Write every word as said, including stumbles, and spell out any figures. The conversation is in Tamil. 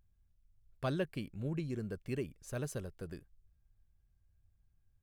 பல்லக்கை மூடியிருந்த திரை சலசலத்தது.